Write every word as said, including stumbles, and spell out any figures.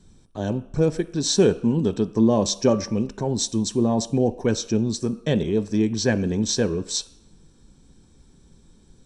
I am perfectly certain that at the last judgment Constance will ask more questions than any of the examining seraphs.